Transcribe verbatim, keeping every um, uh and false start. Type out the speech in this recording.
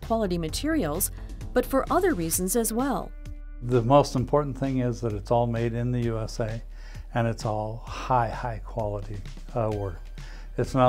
quality materials, but for other reasons as well. The most important thing is that it's all made in the U S A and it's all high, high quality uh, work. It's not